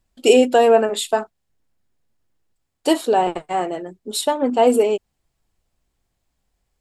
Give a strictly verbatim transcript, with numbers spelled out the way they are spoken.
قلت ايه؟ طيب انا مش فاهمه. طفله يعني، انا مش فاهمه انت عايزه ايه.